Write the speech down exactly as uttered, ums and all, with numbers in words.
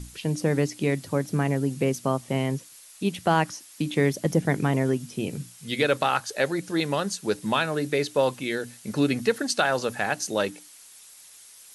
service geared towards minor league baseball fans. Each box features a different minor league team. You get a box every three months with minor league baseball gear, including different styles of hats like